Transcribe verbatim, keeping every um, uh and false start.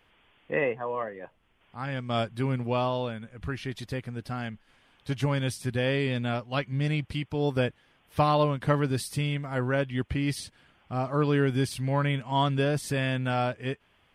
Hey, how are you? I am uh, doing well and appreciate you taking the time to join us today. And uh, like many people that follow and cover this team, I read your piece uh, earlier this morning on this, and uh, it